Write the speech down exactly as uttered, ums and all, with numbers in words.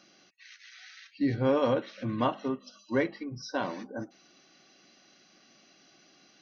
He heard a muffled, grating sound and